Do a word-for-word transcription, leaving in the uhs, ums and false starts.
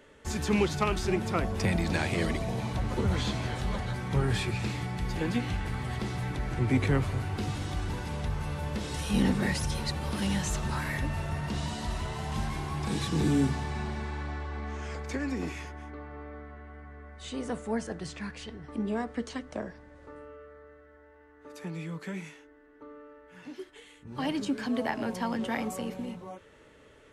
Too much time sitting tight. Tandy's not here anymore. Where is she? Where is she? Tandy? And be careful. The universe keeps pulling us apart. Takes me you. Tandy! She's a force of destruction, and you're a protector. Tandy, you okay? Why did you come to that motel and try and save me?